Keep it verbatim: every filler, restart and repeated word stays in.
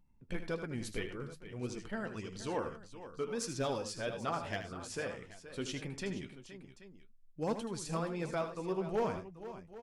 picked up a newspaper and was apparently absorbed, but Missus Ellis had not had her say, so she continued. Walter was telling me about the little boy.